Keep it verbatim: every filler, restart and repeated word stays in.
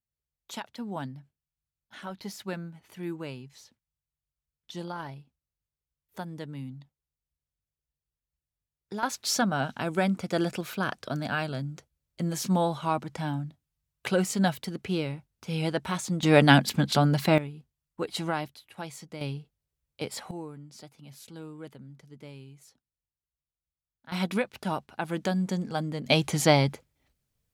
Chapter one. How to Swim Through Waves. July. Thunder Moon. Last summer I rented a little flat on the island, in the small harbour town, close enough to the pier to hear the passenger announcements on the ferry, which arrived twice a day, its horn setting a slow rhythm to the days. I had ripped up a redundant London A to Z,